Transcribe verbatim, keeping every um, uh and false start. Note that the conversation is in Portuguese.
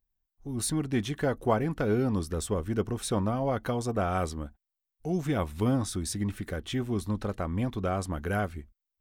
O senhor dedica quarenta anos da sua vida profissional à causa da asma. Houve avanços significativos no tratamento da asma grave?